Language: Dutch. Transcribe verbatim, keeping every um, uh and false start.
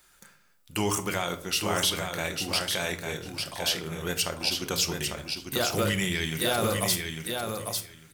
door gebruikers, door waar ze naar kijken, hoe ze kijken, kijken, hoe ze als ze een website bezoeken, dat soort dingen. Dat combineren jullie. Ja, dat combineren jullie.